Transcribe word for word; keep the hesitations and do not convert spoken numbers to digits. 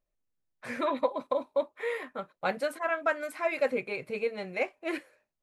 어 완전 사랑받는 사위가 되게 되겠는데?